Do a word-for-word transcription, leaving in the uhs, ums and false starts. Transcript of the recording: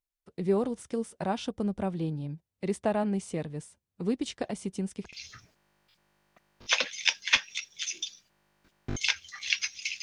WorldSkills Russia по направлениям: ресторанный сервис, выпечка осетинских...